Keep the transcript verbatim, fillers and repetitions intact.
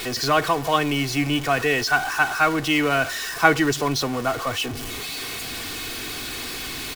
because I can't find these unique ideas. How, how would you uh, how would you respond to someone with that question?